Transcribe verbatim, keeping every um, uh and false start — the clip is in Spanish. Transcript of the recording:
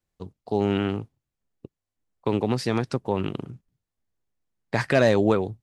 con, con, ¿cómo se llama esto? Con cáscara de huevo.